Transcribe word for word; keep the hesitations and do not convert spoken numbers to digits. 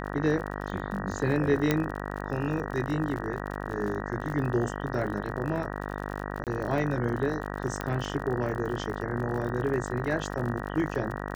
Bir de senin dediğin konu dediğin gibi e, kötü gün dostu derler hep ama e, aynen öyle kıskançlık olayları, çekememe olayları ve seni gerçekten mutluyken